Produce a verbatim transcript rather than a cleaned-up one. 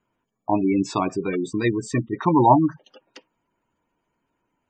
on the insides of those, and they would simply come along